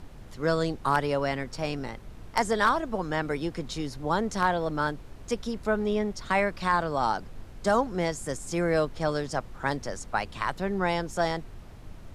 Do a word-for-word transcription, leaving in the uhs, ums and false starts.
thrilling audio entertainment. As an Audible member, you could choose one title a month to keep from the entire catalog. Don't miss The Serial Killer's Apprentice by Katherine Ramsland